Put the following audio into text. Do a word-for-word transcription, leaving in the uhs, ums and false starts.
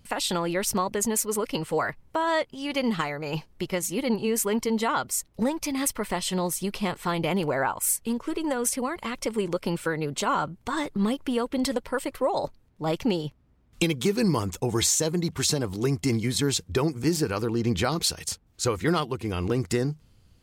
professional your small business was looking for. But you didn't hire me because you didn't use LinkedIn Jobs. LinkedIn has professionals you can't find anywhere else, including those who aren't actively looking for a new job, but might be open to the perfect role, like me. In a given month, over seventy percent of LinkedIn users don't visit other leading job sites. So if you're not looking on LinkedIn,